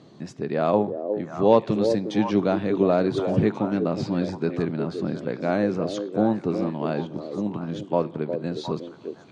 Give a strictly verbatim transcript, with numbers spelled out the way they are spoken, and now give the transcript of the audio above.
ministerial e voto no sentido de julgar regulares com recomendações e determinações legais as contas anuais do Fundo Municipal de Previdência Social